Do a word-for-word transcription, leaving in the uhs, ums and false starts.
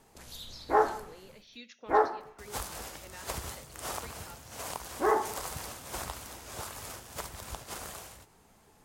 Suddenly, a huge quantity of green smoke came out of the pit with three cups.